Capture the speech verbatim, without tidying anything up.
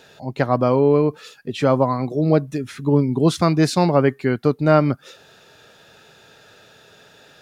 en Carabao, et tu vas avoir un gros mois de, une grosse fin de décembre avec euh, Tottenham